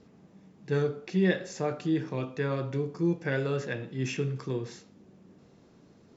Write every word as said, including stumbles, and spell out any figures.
The Keong Saik Hotel Duku Place and Yishun Close